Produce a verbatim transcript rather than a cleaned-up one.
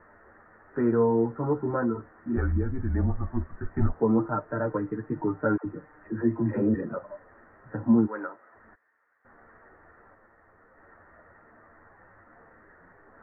pero somos humanos y la habilidad que tenemos nosotros es que nos podemos adaptar a cualquier circunstancia. Eso es increíble, ¿no? Eso es muy bueno.